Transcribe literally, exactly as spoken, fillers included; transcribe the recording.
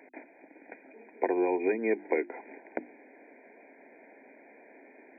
Продолжение пэк.